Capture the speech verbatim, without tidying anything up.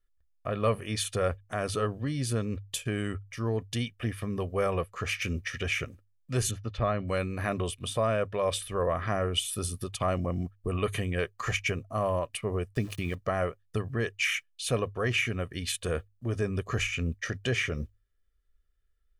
I love Easter as a reason to draw deeply from the well of Christian tradition. This is the time when Handel's Messiah blasts through our house. This is the time when we're looking at Christian art, where we're thinking about the rich celebration of Easter within the Christian tradition.